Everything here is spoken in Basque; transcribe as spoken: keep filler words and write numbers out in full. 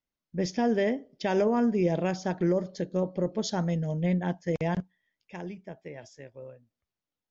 Bestalde, txaloaldi errazak lortzeko proposamen honen atzean kalitatea zegoen.